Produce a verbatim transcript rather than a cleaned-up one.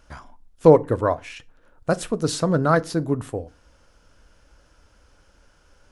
thought Gavroche. That's what the summer nights are good for.